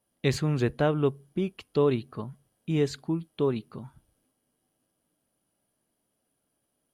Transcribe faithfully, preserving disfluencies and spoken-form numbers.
Es un retablo pictórico y escultórico.